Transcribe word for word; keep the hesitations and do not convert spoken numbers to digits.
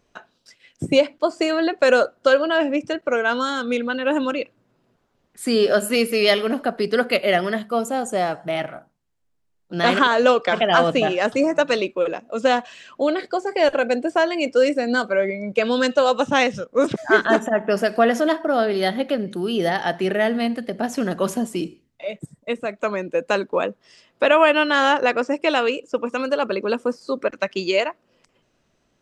Sí es posible, pero ¿tú alguna vez viste el programa Mil Maneras de Morir? Sí, o sí, sí, vi algunos capítulos que eran unas cosas, o sea, perro. Una vaina Ajá, más que loca, la así, otra. así es esta película. O sea, unas cosas que de repente salen y tú dices, no, pero ¿en qué momento va a pasar eso? Ah, ah, exacto, o sea, ¿cuáles son las probabilidades de que en tu vida a ti realmente te pase una cosa así? Es, exactamente, tal cual. Pero bueno, nada, la cosa es que la vi, supuestamente la película fue súper taquillera